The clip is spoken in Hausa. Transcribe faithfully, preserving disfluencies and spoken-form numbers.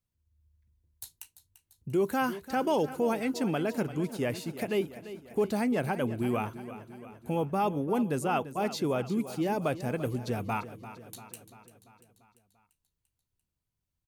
Doka ta ba wa kowa ‘yancin mallakar dukiya shi kaɗai ko ta hanyar haɗin gwiwa, kuma babu wanda za a ƙwacewa dukiya ba tare da hujja ba.